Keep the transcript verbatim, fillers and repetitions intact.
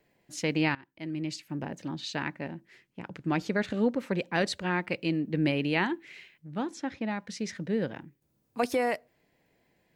het C D A en minister van Buitenlandse Zaken ja, op het matje werd geroepen voor die uitspraken in de media. Wat zag je daar precies gebeuren? Wat je